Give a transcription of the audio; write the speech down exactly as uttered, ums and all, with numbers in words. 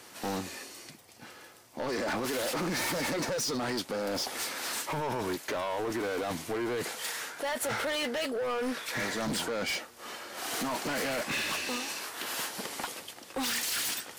on. Oh yeah, look at that. That's a nice bass. Holy cow, look at that. Um, what do you think? That's a pretty big one. There's Um's fish. No, not yet.